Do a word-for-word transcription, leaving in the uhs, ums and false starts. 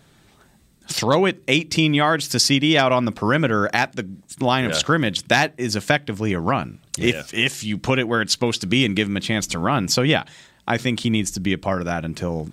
Throw it eighteen yards to C D out on the perimeter at the line of yeah. scrimmage. That is effectively a run. Yeah. If if you put it where it's supposed to be and give him a chance to run. So, yeah, I think he needs to be a part of that until